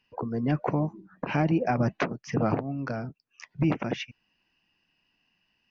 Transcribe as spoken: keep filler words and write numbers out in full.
kumenya ko hari Abatutsi bahunga bifashishije